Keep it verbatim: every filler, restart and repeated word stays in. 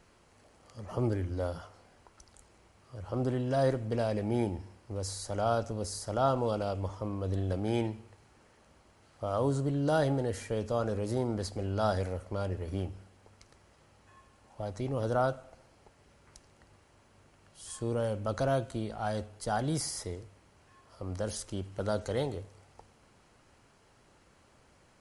अल्हम्दुलिल्लाह अल्हम्दुलिल्लाहि रब्बिल आलमीन वस्सलातु वस्सलामु अला मुहम्मदिल अमीन अऊज़ु बिल्लाहि मिनश शैतानिर रजीम बिस्मिल्लाहिर रहमानिर रहीम। ख़वातीन व हज़रात, सूरह बकरा की आयत चालीस से हम दर्स की इब्तिदा करेंगे।